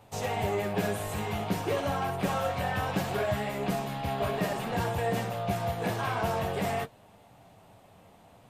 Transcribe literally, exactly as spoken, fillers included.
Shame to see your love go down the drain, but there's nothing that I can